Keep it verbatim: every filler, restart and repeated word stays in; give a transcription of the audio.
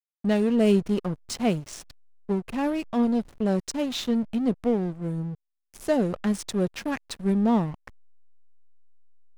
No lady of taste will carry on a flirtation in a ballroom so as to attract remark.